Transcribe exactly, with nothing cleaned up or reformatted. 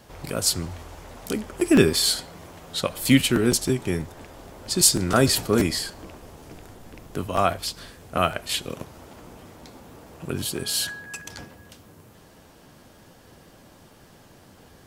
You got some, like, look at this. It's all futuristic and it's just a nice place. The vibes. Alright, so what is this?